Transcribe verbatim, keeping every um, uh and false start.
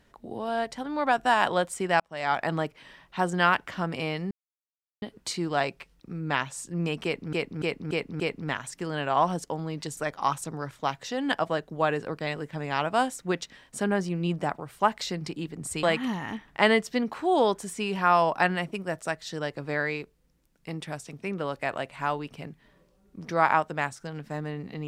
what? Tell me more about that. Let's see that play out. And like has not come in to like mass make it get get get get masculine at all. Has only just like awesome reflection of like what is organically coming out of us, which sometimes you need that reflection to even see. Like yeah. And it's been cool to see how, and I think that's actually like a very interesting thing to look at, like how we can draw out the masculine and feminine in